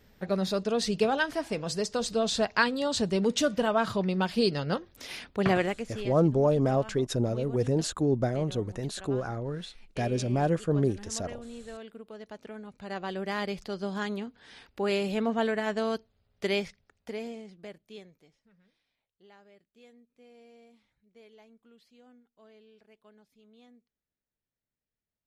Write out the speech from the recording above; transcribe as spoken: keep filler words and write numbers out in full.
Con nosotros. ¿Y qué balance hacemos de estos dos años de mucho trabajo, me imagino, ¿no? Pues la verdad que sí. If one boy maltreats another within school bounds or within school hours, that is a matter for me to settle. Cuando hemos reunido el grupo de patronos para valorar estos dos años, pues hemos valorado tres, tres vertientes. Uh-huh. La vertiente de la inclusión o el reconocimiento